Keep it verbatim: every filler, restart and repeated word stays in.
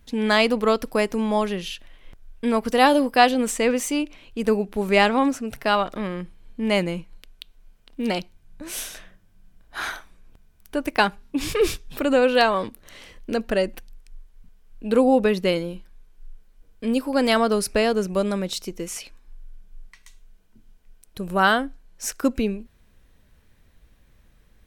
най-доброто, което можеш. Но ако трябва да го кажа на себе си и да го повярвам, съм такава, м- не, не, не. Та така, продължавам напред. Друго убеждение. Никога няма да успея да сбъдна мечтите си. Това, скъпи